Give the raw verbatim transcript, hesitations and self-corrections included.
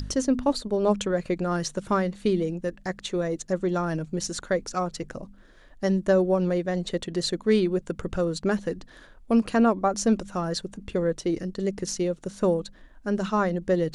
'Tis impossible not to recognise the fine feeling that actuates every line of Missus Craik's article, and though one may venture to disagree with the proposed method, one cannot but sympathise with the purity and delicacy of the thought, and the high nobility